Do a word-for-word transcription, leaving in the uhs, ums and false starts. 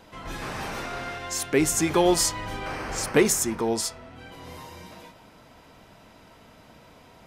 Space seagulls? Space seagulls?